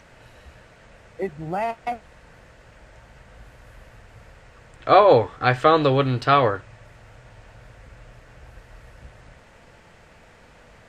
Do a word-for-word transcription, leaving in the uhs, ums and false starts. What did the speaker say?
It's lag. Oh, I found the wooden tower.